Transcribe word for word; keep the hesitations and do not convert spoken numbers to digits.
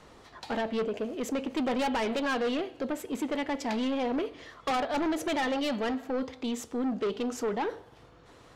और आप ये देखें इसमें कितनी बढ़िया बाइंडिंग आ गई है। तो बस इसी तरह का चाहिए है हमें। और अब हम इसमें डालेंगे one fourth tea spoon baking soda.